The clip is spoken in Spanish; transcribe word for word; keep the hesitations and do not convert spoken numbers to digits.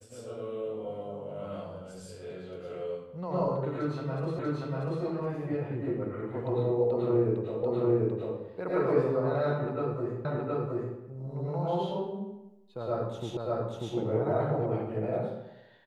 No, creo que si más cosas, si más cosas no es bien ridículo, creo que otro, otro video, otro video. Pero pues, la verdad, entonces, no son, o sea, súper buenas como las primeras,